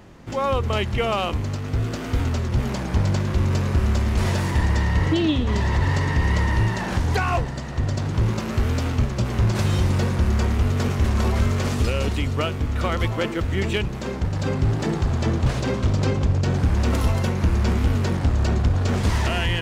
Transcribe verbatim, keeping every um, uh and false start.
Swallowed my gum. Hmm. Go! Bloody rotten karmic retribution.